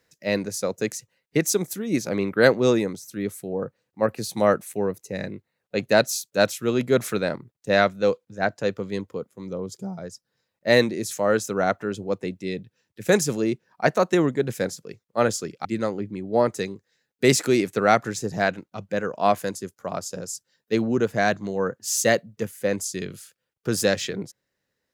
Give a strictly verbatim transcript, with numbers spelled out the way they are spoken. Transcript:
and the Celtics hit some threes. I mean, Grant Williams, three of four. Marcus Smart, four of ten. Like, that's that's really good for them to have the, that type of input from those guys. And as far as the Raptors, what they did defensively, I thought they were good defensively. Honestly, I did not leave me wanting. Basically, if the Raptors had had a better offensive process, they would have had more set defensive possessions.